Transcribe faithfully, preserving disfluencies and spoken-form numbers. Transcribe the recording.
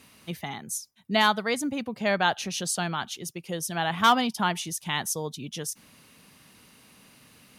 fans. Now, the reason people care about Trisha so much is because no matter how many times she's cancelled, you just